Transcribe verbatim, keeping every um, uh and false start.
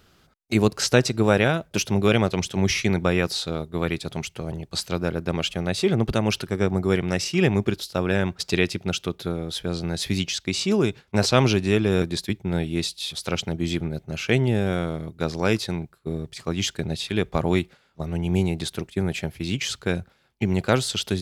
И вот, кстати говоря, то, что мы говорим о том, что мужчины боятся говорить о том, что они пострадали от домашнего насилия, ну, потому что, когда мы говорим насилие, мы представляем стереотипно что-то, связанное с физической силой. На самом же деле, действительно, есть страшно абьюзивные отношения, газлайтинг, психологическое насилие, порой оно не менее деструктивно, чем физическое. И мне кажется, что